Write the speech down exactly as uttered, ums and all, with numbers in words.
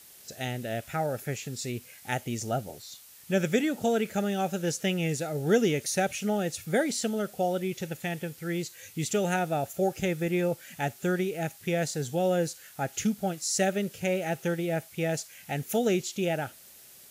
and uh, power efficiency at these levels. Now, the video quality coming off of this thing is uh, really exceptional. It's very similar quality to the Phantom threes. You still have uh, four K video at thirty F P S, as well as uh, two point seven K at thirty F P S, and Full H D at a